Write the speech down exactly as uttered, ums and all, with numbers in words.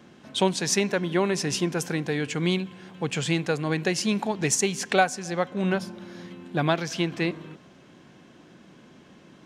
Son sesenta millones seiscientos treinta y ocho mil ochocientos noventa y cinco de seis clases de vacunas. La más reciente